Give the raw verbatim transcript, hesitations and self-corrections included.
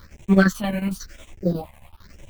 lessons or